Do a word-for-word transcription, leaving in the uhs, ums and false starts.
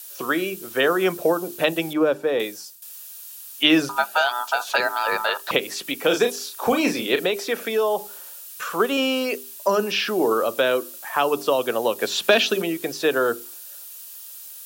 three very important pending U F As is case because it's queasy. It makes you feel pretty unsure about how it's all going to look, especially when you consider